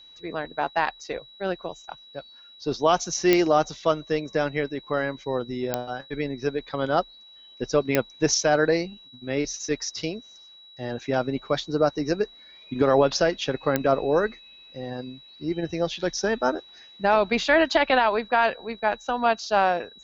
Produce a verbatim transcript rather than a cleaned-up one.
to be learned about that too. Really cool stuff. Yep. So there's lots to see, lots of fun things down here at the aquarium for the uh, amphibian exhibit coming up. It's opening up this Saturday, May sixteenth. And if you have any questions about the exhibit, you can go to our website, shedd aquarium dot org. And Eve, anything else you'd like to say about it? No, be sure to check it out. We've got we've got so much. Uh,